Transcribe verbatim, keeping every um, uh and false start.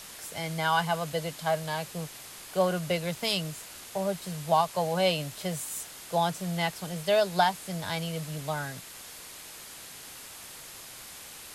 and now I have a bigger title, now I can go to bigger things, or just walk away and just go on to the next one. Is there a lesson I need to be learned?